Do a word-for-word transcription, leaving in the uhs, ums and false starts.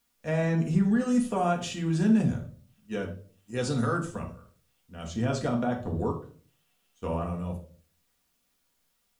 And he really thought she was into him, yet he hasn't heard from her. Now, she has gone back to work, so I don't know